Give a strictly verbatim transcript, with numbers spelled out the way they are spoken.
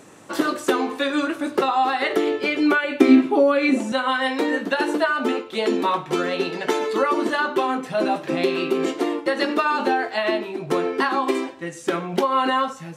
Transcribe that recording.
Took some food for thought, it might be poison. The stomach in my brain throws up onto the page. Does it bother anyone else that someone else has